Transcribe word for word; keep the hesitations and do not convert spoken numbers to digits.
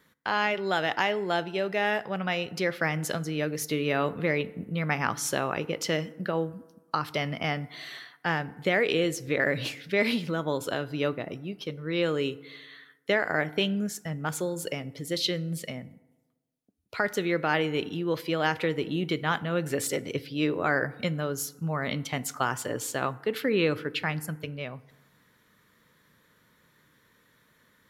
I love it. I love yoga. One of my dear friends owns a yoga studio very near my house, so I get to go often. And um, there is very, very levels of yoga. You can really, there are things and muscles and positions and parts of your body that you will feel after that you did not know existed if you are in those more intense classes. So good for you for trying something new.